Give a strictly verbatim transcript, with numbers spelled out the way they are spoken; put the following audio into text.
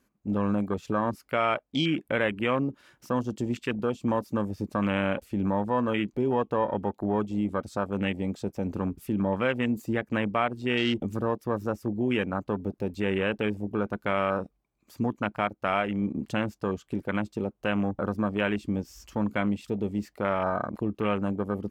Dolnego Śląska i region są rzeczywiście dość mocno wysycone filmowo, no i było to obok Łodzi i Warszawy największe centrum filmowe, więc jak najbardziej Wrocław zasługuje na to, by te dzieje, to jest w ogóle taka smutna karta i często już kilkanaście lat temu rozmawialiśmy z członkami środowiska kulturalnego we Wrocławiu